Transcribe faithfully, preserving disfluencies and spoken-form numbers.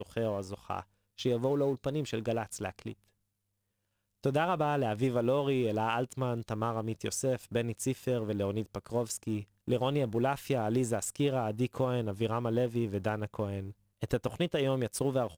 הזוכה או הזוכה, שיבואו לאולפנים של גלץ להקליט. תודה רבה לאביבה לורי, אלה אלטמן, תמר עמית יוסף, בני ציפר ולאוניד פקרובסקי, לרוני אבולעפיה, עליזה אסקירה, עדי כהן, אבירם הלוי ודנה כהן. את התוכנית היום יצרו וערכו